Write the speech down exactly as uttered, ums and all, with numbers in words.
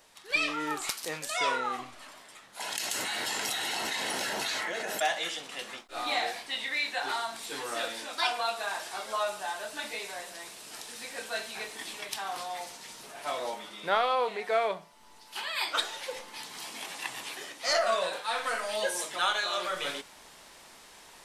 He's insane. You're like a fat Asian kid. Yeah, did you read the, um, so, so, I love that, I love that, that's my favorite, I think. Just because, like, you get to see, like, how it all... How it all begins. No, Miko! Ken! Ew! I've read all of them. Not a lover, Miko.